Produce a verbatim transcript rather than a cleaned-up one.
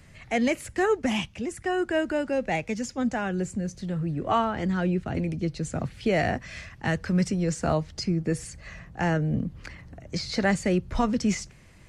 And let's go back. Let's go, go, go, go back. I just want our listeners to know who you are and how you finally get yourself here, uh, committing yourself to this, um, should I say, poverty